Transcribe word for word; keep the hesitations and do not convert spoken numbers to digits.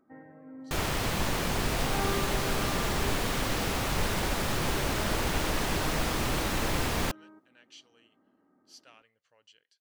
and actually starting the project.